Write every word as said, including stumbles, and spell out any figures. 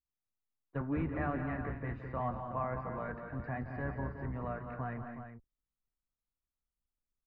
The Weird Al Yankovic song "Virus Alert" contains several similar claims.